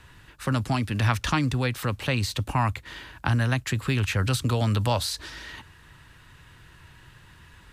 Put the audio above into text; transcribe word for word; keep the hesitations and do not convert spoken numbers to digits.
for an appointment, to have time to wait for a place to park an electric wheelchair, doesn't go on the bus.